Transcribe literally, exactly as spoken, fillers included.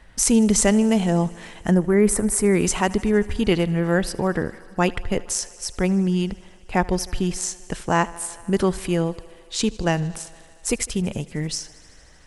Seen descending the hill, and the wearisome series had to be repeated in reverse order: White Pits, Spring Mead, Capel's Piece, The Flats, Middlefield, Sheeplands, sixteen acres.